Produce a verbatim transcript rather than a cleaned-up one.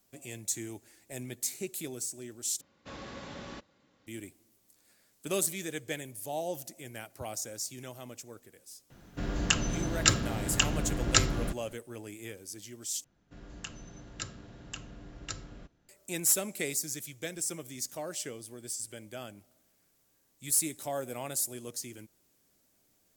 into and meticulously restore beauty. For those of you that have been involved in that process, you know how much work it is. You recognize how much of a labor of love it really is as you restore. In some cases, if you've been to some of these car shows where this has been done, you see a car that honestly looks even